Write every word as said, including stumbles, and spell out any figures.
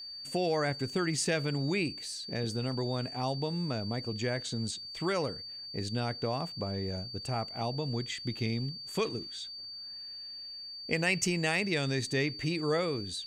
Four, after thirty-seven weeks as the number one album, uh, Michael Jackson's Thriller is knocked off by uh, the top album, which became Footloose. In nineteen ninety, on this day, Pete Rose